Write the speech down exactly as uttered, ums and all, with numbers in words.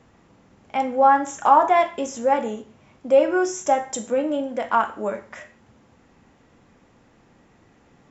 And once all that is ready, they will step to bringing the artwork.